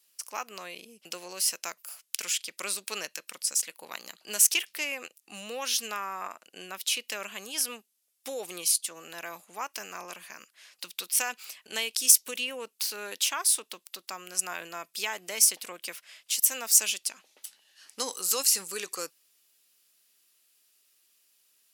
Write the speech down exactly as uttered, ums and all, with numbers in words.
складно і довелося так трошки призупинити процес лікування. Наскільки можна навчити організм повністю не реагувати на алерген? Тобто це на якийсь період часу, тобто там, не знаю, на п'ять-десять років, чи це на все життя? Ну, зовсім вилікувати